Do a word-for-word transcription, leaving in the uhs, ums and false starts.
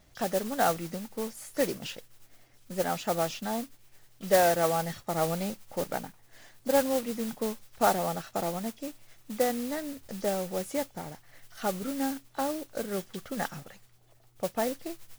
قدرمن اوریدونکو ستړي مشي. زه نام شابه آشنایم د روان خبرونه قربانه. درنو اوریدونکو په روان خبرونه کې د نن د وضعیت په اړه خبرونه او رپورټونه اورئ. په پای کې